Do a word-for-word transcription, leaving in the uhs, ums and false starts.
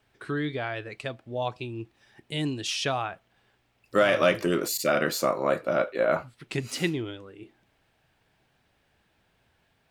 crew guy that kept walking in the shot. Right, um, like through the set or something like that, yeah. Continually.